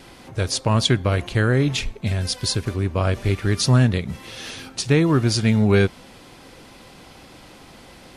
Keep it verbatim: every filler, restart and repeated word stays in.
that's sponsored by CareAge and specifically by Patriots Landing. Today we're visiting with